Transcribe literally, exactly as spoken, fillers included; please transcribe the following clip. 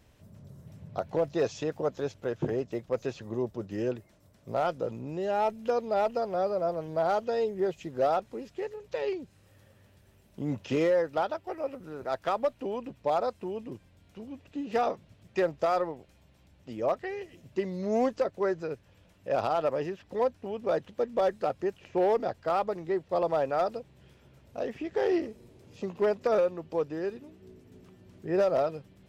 acontecer contra esse prefeito, aí, contra esse grupo dele. Nada, nada, nada, nada, nada, nada é investigado, por isso que ele não tem inquérito, nada, acaba tudo, para tudo. Tudo que já tentaram, pior que tem muita coisa errada, mas isso conta tudo, vai tudo para debaixo do tapete, some, acaba, ninguém fala mais nada, aí fica aí, cinquenta anos no poder e não vira nada.